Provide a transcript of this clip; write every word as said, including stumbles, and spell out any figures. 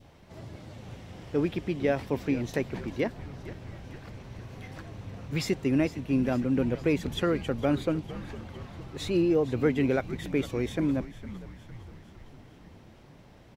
the Wikipedia for free encyclopedia. Visit the United Kingdom, London, the place of Sir Richard Branson, the C E O of the Virgin Galactic Space Tourism.